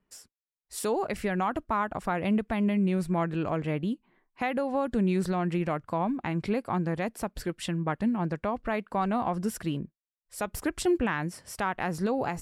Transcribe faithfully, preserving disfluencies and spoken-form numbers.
So if you're not a part of our independent news model already, head over to news laundry dot com and click on the red subscription button on the top right corner of the screen. Subscription plans start as low as